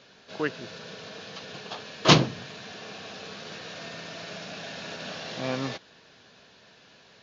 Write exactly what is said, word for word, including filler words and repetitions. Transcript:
quickie. And